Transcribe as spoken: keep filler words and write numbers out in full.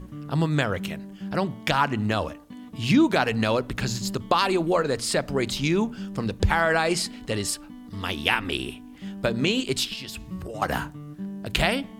I'm American. I don't gotta know it. You gotta know it because it's the body of water that separates you from the paradise that is Miami. But me, it's just water, okay?